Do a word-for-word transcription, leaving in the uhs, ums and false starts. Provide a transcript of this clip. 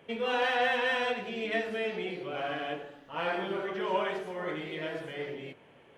glad, he has made me glad. I will rejoice, for he has made me